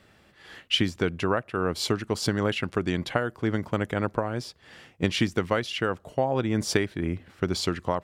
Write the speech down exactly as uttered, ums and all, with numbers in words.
She's the director of surgical simulation for the entire Cleveland Clinic enterprise, and she's the vice chair of quality and safety for the surgical operations.